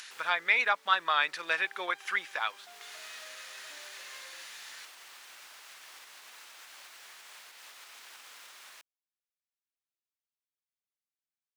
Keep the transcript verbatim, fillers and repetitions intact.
but I made up my mind to let it go at three thousand.